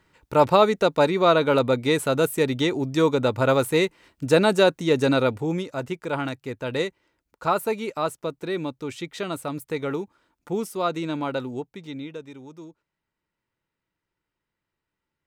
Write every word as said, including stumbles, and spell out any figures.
ಪ್ರಭಾವಿತ ಪರಿವಾರಗಳ ಬಗ್ಗೆ ಸದಸ್ಯರಿಗೆ ಉದ್ಯೋಗದ ಭರವಸೆ, ಜನಜಾತಿಯ ಜನರ ಭೂಮಿ ಅಧಿಗ್ರಹಣಕ್ಕೆ ತಡೆ, ಖಾಸಗಿ ಆಸ್ಪತ್ರೆ ಮತ್ತು ಶಿಕ್ಷಣ ಸಂಸ್ಥೆಗಳು ಭೂ ಸ್ವಾಧೀನ ಮಾಡಲು ಒಪ್ಪಿಗೆ ನೀಡದಿರುವುದು